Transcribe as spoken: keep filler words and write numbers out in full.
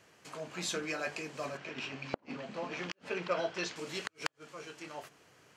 y compris celui à laquelle, dans lequel j'ai milité longtemps. Et je vais faire une parenthèse pour dire que je ne veux pas jeter l'enfant